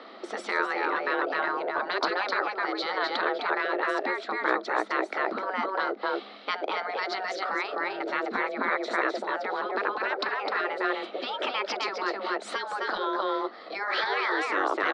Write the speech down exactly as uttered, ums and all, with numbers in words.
necessarily about, you know, you know, I'm not talking about religion, I'm talking about spiritual practice, that component of, and, and religion is great, if that's part of your practice, that's wonderful, but what I'm talking about is being connected to what some would call your higher self, that